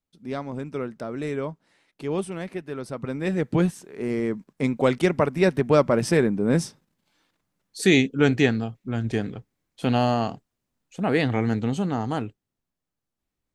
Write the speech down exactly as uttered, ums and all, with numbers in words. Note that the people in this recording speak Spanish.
digamos, dentro del tablero, que vos una vez que te los aprendés, después eh, en cualquier partida te puede aparecer, ¿entendés? Sí, lo entiendo, lo entiendo. Suena, suena bien realmente, no suena nada mal.